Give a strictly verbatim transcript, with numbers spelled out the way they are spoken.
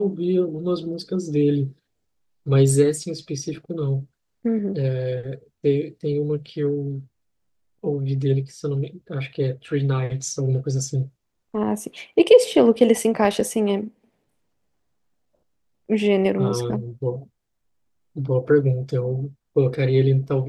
ouvi algumas músicas dele, mas essa em específico não. Uhum. É, tem, tem uma que eu ouvi dele que, se eu não me... acho que é Three Nights, alguma coisa assim. Ah, sim. E que estilo que ele se encaixa, assim, é o gênero Ah, musical? bom, boa pergunta. Eu colocaria ele, talvez